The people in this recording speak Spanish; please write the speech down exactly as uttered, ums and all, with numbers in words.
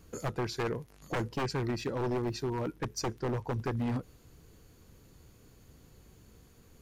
a tercero cualquier servicio audiovisual excepto los contenidos